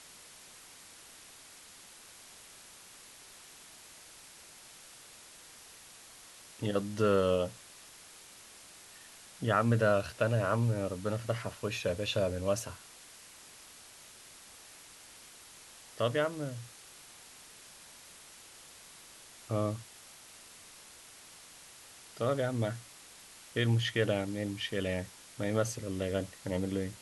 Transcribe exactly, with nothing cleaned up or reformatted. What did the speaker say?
يض يا عم ده اختنا يا عم، ربنا فتحها في وشه يا باشا من وسع. طب يا عم. اه. طب يا عم، ايه المشكلة يا عم؟ ايه المشكلة يعني؟ ما يمثل ولا يغني، هنعمل له ايه؟